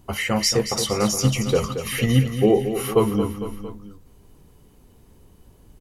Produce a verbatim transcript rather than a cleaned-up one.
Influencé par son instituteur, Philippe Ofoglu.